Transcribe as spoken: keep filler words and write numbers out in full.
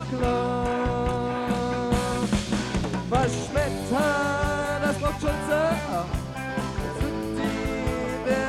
verschmettern, das braucht Schutze.